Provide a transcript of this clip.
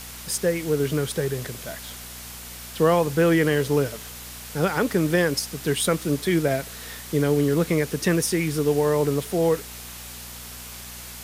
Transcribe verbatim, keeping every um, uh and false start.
a state where there's no state income tax. It's where all the billionaires live. Now, I'm convinced that there's something to that. You know, when you're looking at the Tennessees of the world and the Florida,